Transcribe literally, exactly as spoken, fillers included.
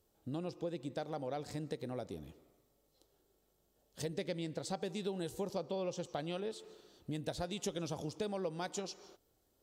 No nos puede quitar la moral gente que no la tiene. Gente que mientras ha pedido un esfuerzo a todos los españoles, mientras ha dicho que nos ajustemos los machos,